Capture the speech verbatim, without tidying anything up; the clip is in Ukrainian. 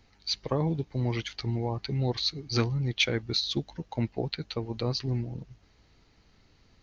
Спрагу допоможуть втамувати морси, зелений чай без цукру, компоти та вода з лимоном.